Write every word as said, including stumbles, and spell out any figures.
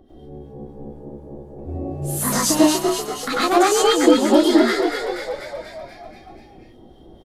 そして新しいエネルギーは